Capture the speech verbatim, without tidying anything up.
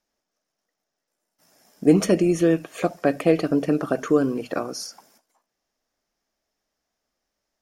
Winterdiesel flockt bei kälteren Temperaturen nicht aus.